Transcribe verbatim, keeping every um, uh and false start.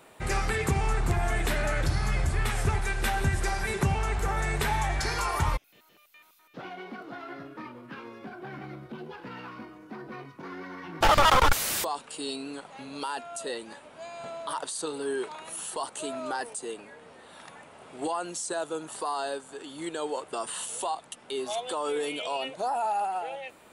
Fucking mad ting. Absolute fucking mad ting. one seven five, you know what the fuck is going on. Ah!